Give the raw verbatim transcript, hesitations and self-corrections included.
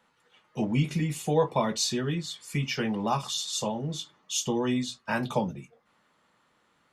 A weekly four-part series featuring Lach's songs, stories and comedy.